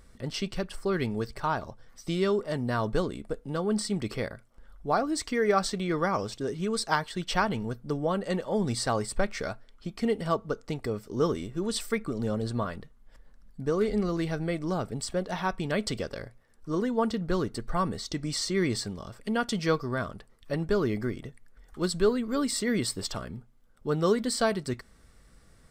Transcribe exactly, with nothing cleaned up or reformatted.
and she kept flirting with Kyle, Theo, and now Billy, but no one seemed to care. While his curiosity aroused that he was actually chatting with the one and only Sally Spectra, he couldn't help but think of Lily, who was frequently on his mind. Billy and Lily have made love and spent a happy night together. Lily wanted Billy to promise to be serious in love and not to joke around, and Billy agreed. Was Billy really serious this time? When Lily decided to